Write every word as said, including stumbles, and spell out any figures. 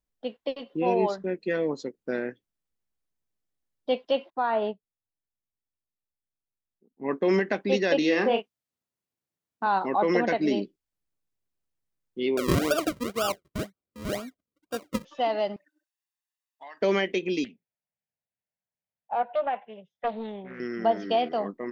टिक टिक यार फोर। इसका क्या हो सकता है? टिक टिक फाइव। ऑटो में टकली टिक जा रही टिक है? सिक्स। हाँ, ऑटोमेटिकली। ऑटोमेटिकली। यही बोलूंगा मैं। टिक टिक सेवन। ऑटोमेटिकली। ऑटोमेटिकली सही। बच गए हम्म तो। ऑटो